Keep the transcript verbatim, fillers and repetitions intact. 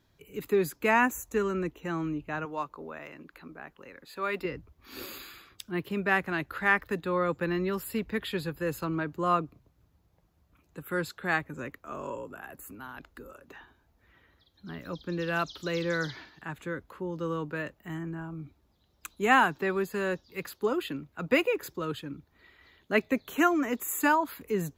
if there's gas still in the kiln, you got to walk away and come back later. So I did. And I came back and I cracked the door open, and you'll see pictures of this on my blog. The first crack is like, oh, that's not good. And I opened it up later after it cooled a little bit, and um, yeah, there was a explosion, a big explosion. Like the kiln itself is